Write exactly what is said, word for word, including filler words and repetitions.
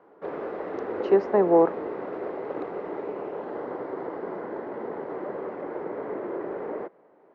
Честный вор.